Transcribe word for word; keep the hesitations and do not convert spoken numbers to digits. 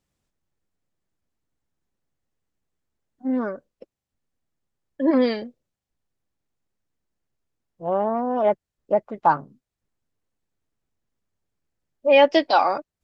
うん。うん。えー、や、やってたん？え、やってた？